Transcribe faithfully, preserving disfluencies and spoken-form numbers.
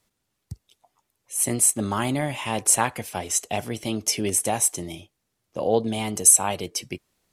Since the miner had sacrificed everything to his destiny, the old man decided to become